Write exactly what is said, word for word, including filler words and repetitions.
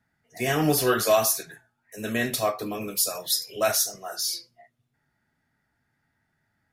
The animals were exhausted, and the men talked among themselves less and less.